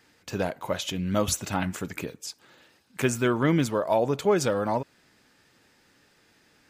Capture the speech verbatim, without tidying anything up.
to that question most of the time for the kids. Because their room is where all the toys are and all the